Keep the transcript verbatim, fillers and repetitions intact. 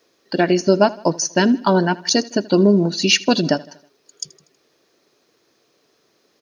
Neutralizovat octem, ale napřed se tomu musíš poddat.